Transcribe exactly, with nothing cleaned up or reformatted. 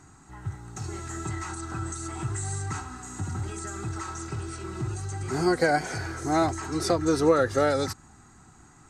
Okay, well, let's hope this works, right? Let's